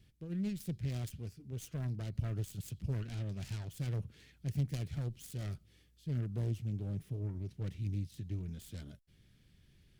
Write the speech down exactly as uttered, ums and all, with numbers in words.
But it needs to pass with, with strong bipartisan support out of the House. That'll, I think that helps uh, Senator Boozman going forward with what he needs to do in the Senate.